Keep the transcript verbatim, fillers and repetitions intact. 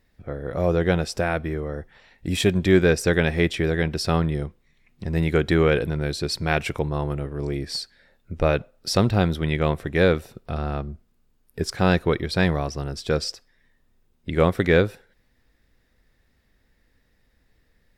or, oh, they're going to stab you, or you shouldn't do this. They're going to hate you. They're going to disown you. And then you go do it. And then there's this magical moment of release. But sometimes when you go and forgive, um, it's kind of like what you're saying, Rosalind. It's just, you go and forgive.